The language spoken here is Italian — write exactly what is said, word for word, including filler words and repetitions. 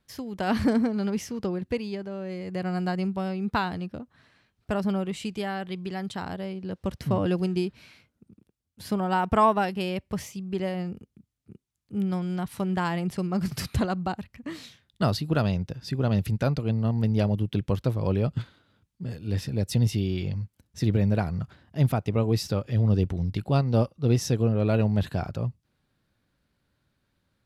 vissuta, non hanno vissuto quel periodo ed erano andati un po' in panico, però sono riusciti a ribilanciare il portfolio, mm. quindi sono la prova che è possibile non affondare, insomma, con tutta la barca. No, sicuramente, sicuramente, fin tanto che non vendiamo tutto il portafolio, le, le azioni si, si riprenderanno. E infatti proprio questo è uno dei punti. Quando dovesse crollare un mercato,